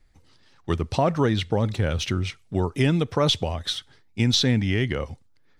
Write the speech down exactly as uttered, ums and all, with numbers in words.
where the Padres broadcasters were in the press box in San Diego